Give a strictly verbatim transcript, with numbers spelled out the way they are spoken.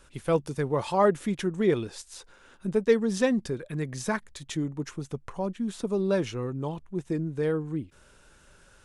He felt that they were hard-featured realists, and that they resented an exactitude which was the produce of a leisure not within their reach.